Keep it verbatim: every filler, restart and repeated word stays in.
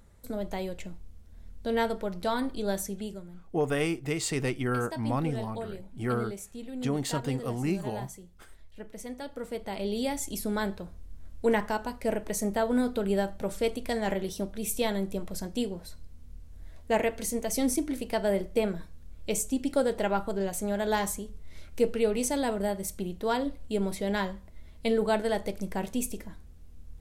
noventa y ocho. Donado por Don y Leslie Beagleman. Well, they, they say that you're money laundering. You're doing something illegal. Representa al profeta Elías y su manto, una capa que representaba una autoridad profética en la religión cristiana en tiempos antiguos. La representación simplificada del tema es típico del trabajo de la señora Lassie, que prioriza la verdad espiritual y emocional en lugar de la técnica artística.